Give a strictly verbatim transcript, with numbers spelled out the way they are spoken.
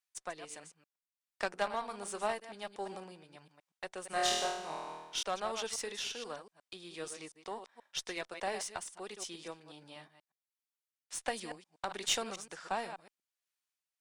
бесполезен. Когда мама называет меня полным именем, это значит одно, что она уже все решила, и ее злит то, что я пытаюсь оспорить ее мнение. Встаю, обреченно вздыхаю